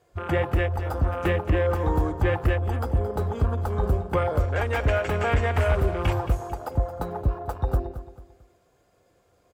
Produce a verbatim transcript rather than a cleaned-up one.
Jeje, jeje, oh, jeje. Well, then you got it, then you got it.